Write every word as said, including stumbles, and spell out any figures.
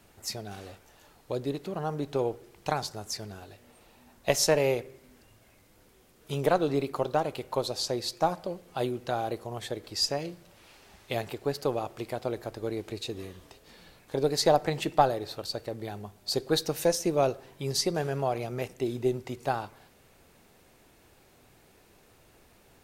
nazionale o addirittura un ambito transnazionale. Essere in grado di ricordare che cosa sei stato aiuta a riconoscere chi sei, e anche questo va applicato alle categorie precedenti. Credo che sia la principale risorsa che abbiamo. Se questo festival insieme a Memoria mette identità